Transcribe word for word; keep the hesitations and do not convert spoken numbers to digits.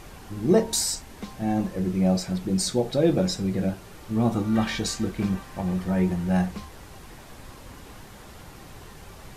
lips, and everything else has been swapped over, so we get a rather luscious looking Ronald Reagan there.